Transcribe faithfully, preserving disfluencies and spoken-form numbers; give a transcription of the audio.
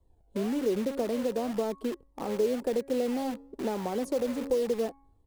இன்னும் ரெண்டு கடைங்க தான் பாக்கி. அங்கேயும் கிடைக்கலன்னா நான் மனசுடைஞ்சு போயிடுவேன்.